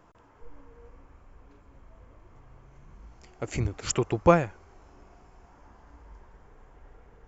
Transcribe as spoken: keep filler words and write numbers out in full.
афина ты что тупая